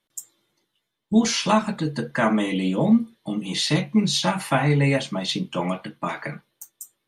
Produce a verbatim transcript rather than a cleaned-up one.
Hoe slagget it de kameleon om ynsekten sa feilleas mei syn tonge te pakken?